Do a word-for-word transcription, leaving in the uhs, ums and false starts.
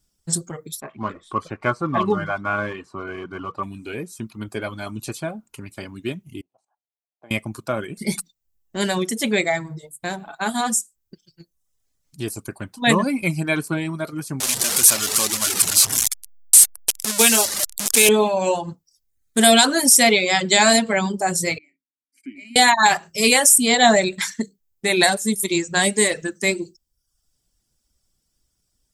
en sus propios Bueno, territorios. por si acaso, no, no era Algunos. nada de eso de- del otro mundo, ¿eh? Simplemente era una muchacha que me caía muy bien y tenía computadores. No, una muchacha que me cae muy bien. Ajá, ajá, Y eso te cuento. No, bueno, en, en general fue una relación bonita a pesar de todo lo malo que pasó. bueno, pero, pero hablando en serio, ya, ya de preguntas serias. Sí. Ella, ella sí era del, del Last First Night de, de Tegu.